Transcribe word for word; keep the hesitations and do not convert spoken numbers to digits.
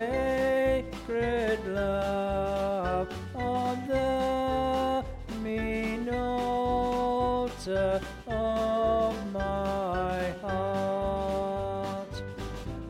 sacred love of the mean altar of my heart.